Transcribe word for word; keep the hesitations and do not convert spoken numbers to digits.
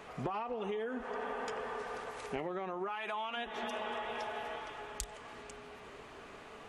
bottle here, and we're going to write on it